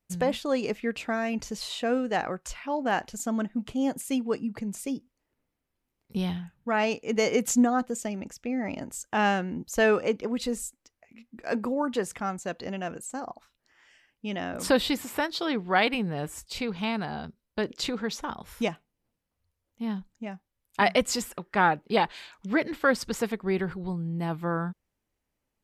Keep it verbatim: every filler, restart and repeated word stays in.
especially if you're trying to show that or tell that to someone who can't see what you can see. Yeah. Right. It's not the same experience. Um, so it, which is a gorgeous concept in and of itself, you know. So she's essentially writing this to Hannah, but to herself. Yeah. Yeah. Yeah. I, it's just, oh God. Yeah. Written for a specific reader who will never